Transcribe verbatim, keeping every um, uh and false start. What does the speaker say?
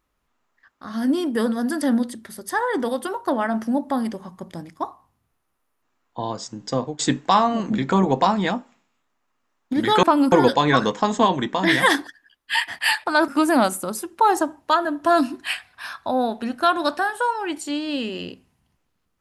아니, 면 완전 잘못 짚었어. 차라리 너가 좀 아까 말한 붕어빵이 더 가깝다니까? 아, 진짜? 혹시 어, 빵, 어. 밀가루가 빵이야? 밀가루 방금 그, 밀가루가 빵이란다. 탄수화물이 빵이야? 아, 나 그거 생각났어. 슈퍼에서 파는 빵. 어, 밀가루가 탄수화물이지.